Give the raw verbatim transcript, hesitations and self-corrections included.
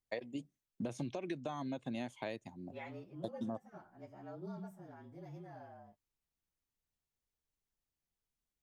الحاجات دي. بس متارجت ده عامة يعني في حياتي عامة. يعني المهم انت مثلا، انا لو نقول مثلا عندنا هنا